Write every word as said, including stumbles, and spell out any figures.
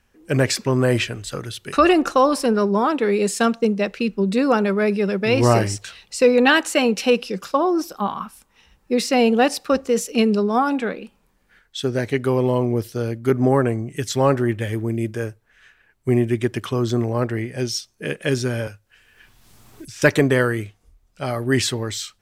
an explanation, so to speak. Putting clothes in the laundry is something that people do on a regular basis. Right. So you're not saying take your clothes off. You're saying, let's put this in the laundry. So that could go along with uh, good morning, it's laundry day. We need to we need to get the clothes in the laundry as as a secondary uh, resource.